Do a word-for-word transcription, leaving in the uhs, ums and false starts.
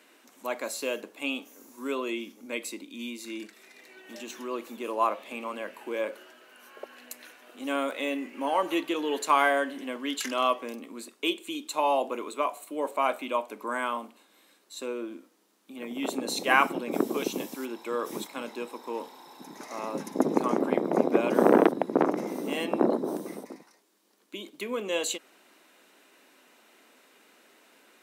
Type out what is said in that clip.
Like I said, the paint really makes it easy. You just really can get a lot of paint on there quick. You know, and my arm did get a little tired, you know, reaching up, and it was eight feet tall, but it was about four or five feet off the ground. So, you know, using the scaffolding and pushing it through the dirt was kind of difficult. Uh, concrete would be better. And be, doing this, you know,